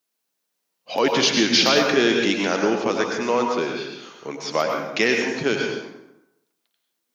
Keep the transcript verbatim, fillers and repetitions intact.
Heute spielt Schalke gegen Hannover sechsundneunzig und zwar in Gelsenkirchen.